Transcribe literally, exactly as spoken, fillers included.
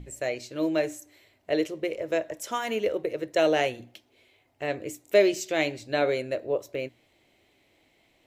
sensation, almost a little bit of a, a tiny little bit of a dull ache. Um, it's very strange knowing that what's been